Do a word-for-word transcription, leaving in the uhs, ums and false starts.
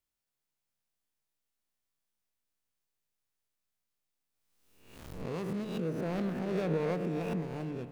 بس اهم حاجه بهارات اللحمه عندك.